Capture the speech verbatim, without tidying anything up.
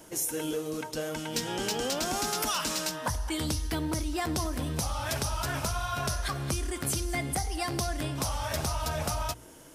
सलूटम बातिल कमरिया मोरे हाय हाय हाय तिरछी नजरिया मोरे।